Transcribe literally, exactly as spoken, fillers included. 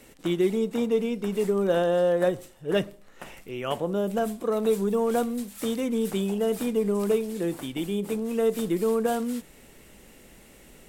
滴滴滴滴滴滴滴滴嘟来来来。要不么咱不让没不弄咱，滴滴滴滴来滴滴嘟来来滴滴滴滴来滴滴嘟咱。